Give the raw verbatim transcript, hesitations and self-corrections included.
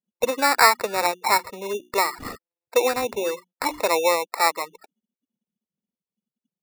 It is not often that I'm passing the wheat grass, but when I do, I settle world problems.